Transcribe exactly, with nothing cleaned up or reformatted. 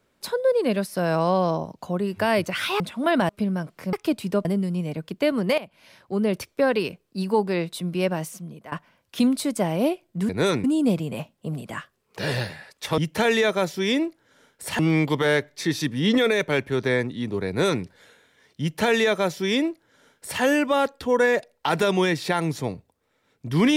첫눈이 내렸어요. 거리가 이제 하얀 정말 많을 만큼 하얗게 뒤덮는 눈이 내렸기 때문에 오늘 특별히 이 곡을 준비해봤습니다. 김추자의 눈이 내리네입니다. 네, 저 이탈리아 가수인 천구백칠십이 년에 발표된 이 노래는 이탈리아 가수인 살바토레 아다모의 샹송 눈이